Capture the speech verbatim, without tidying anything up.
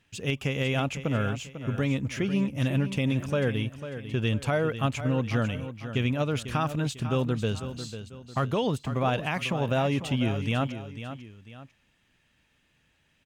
aka entrepreneurs, who bring intriguing and entertaining clarity to the entire entrepreneurial journey, giving others confidence to build their business. Our goal is to provide actionable value to you, the entrepreneur.